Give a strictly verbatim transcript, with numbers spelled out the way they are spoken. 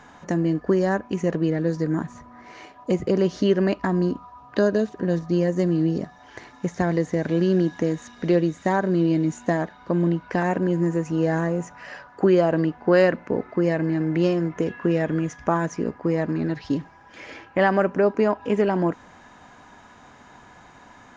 también cuidar y servir a los demás. Es elegirme a mí todos los días de mi vida, establecer límites, priorizar mi bienestar, comunicar mis necesidades, cuidar mi cuerpo, cuidar mi ambiente, cuidar mi espacio, cuidar mi energía. El amor propio es el amor